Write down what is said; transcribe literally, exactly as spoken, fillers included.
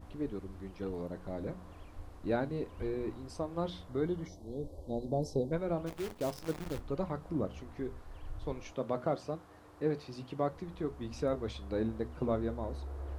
takip ediyorum güncel olarak hala. Yani e, insanlar böyle düşünüyor. Yani ben sevmeme rağmen diyorum ki aslında bir noktada haklılar. Çünkü sonuçta bakarsan evet fiziki bir aktivite yok bilgisayar başında elinde klavye mouse.